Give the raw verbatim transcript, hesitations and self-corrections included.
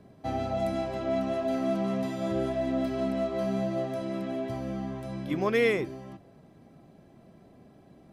কি মনির,